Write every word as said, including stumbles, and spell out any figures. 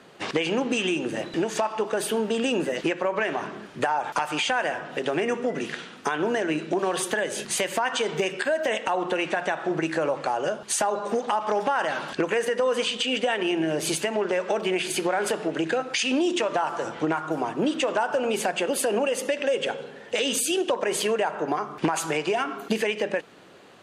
Deci nu bilingve, nu faptul că sunt bilingve e problema, dar afișarea pe domeniul public a numelui unor străzi se face de către autoritatea publică locală sau cu aprobarea. Lucrez de douăzeci și cinci de ani în sistemul de ordine și siguranță publică și niciodată până acum, niciodată nu mi s-a cerut să nu respect legea. Ei simt o presiune acum, mass media, diferite persoane.